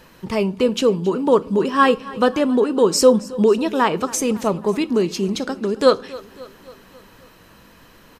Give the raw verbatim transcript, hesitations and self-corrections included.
thành tiêm chủng mũi một, mũi hai và tiêm mũi bổ sung, mũi nhắc lại vaccine phòng covid mười chín cho các đối tượng